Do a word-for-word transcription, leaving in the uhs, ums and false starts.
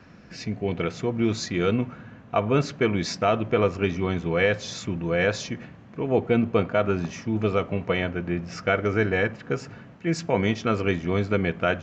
se encontra sobre o oceano, avança pelo estado pelas regiões oeste e sudoeste, provocando pancadas de chuvas acompanhadas de descargas elétricas, principalmente nas regiões da metade